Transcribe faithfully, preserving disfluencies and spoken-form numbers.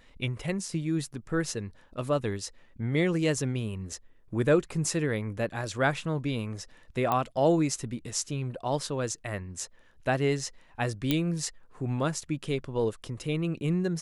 intends to use the person of others merely as a means, without considering that as rational beings they ought always to be esteemed also as ends, that is, as beings who must be capable of containing in themselves